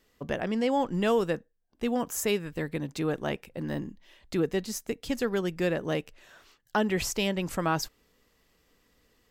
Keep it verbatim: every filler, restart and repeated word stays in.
a bit. I mean, they won't know that, they won't say that they're going to do it like, and then do it. They're just, the kids are really good at like understanding from us